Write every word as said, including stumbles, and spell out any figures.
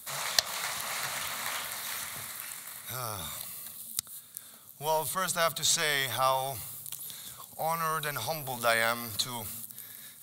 Well, first I have to say how honored and humbled I am to